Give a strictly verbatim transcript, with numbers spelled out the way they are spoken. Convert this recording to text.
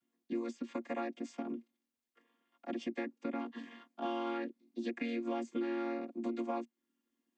Йосифа Каракіса, архітектора, який, власне, будував